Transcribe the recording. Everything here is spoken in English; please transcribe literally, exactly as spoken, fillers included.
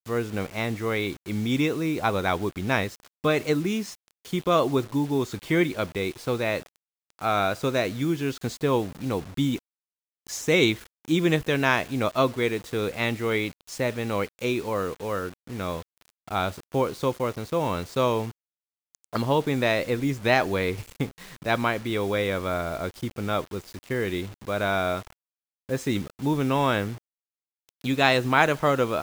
version of Android immediately, although that would be nice, but at least keep up with Google's security update so that uh, so that users can still, you know, be safe, even if they're not, you know, upgraded to Android seven or eight or, or you know, uh, for, so forth and so on. So I'm hoping that at least that way, that might be a way of, uh, of keeping up with security. But uh, let's see, moving on. You guys might have heard of